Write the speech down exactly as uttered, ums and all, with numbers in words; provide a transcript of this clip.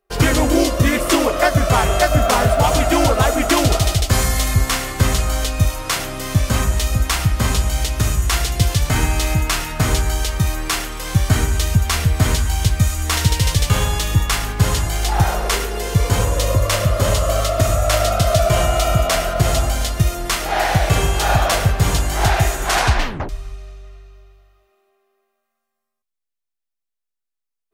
Give a whoop, dig to it. Everybody, everybody's why we do it like we do it.